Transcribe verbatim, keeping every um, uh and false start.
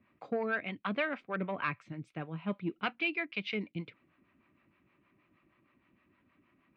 core, and other affordable accents that will help you update your kitchen into